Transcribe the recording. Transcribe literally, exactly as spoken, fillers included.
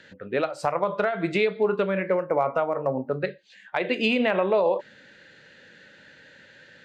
ఉంటుంది. ఇలా సర్వత్రా విజయపూరితమైనటువంటి వాతావరణం ఉంటుంది. అయితే ఈ నెలలో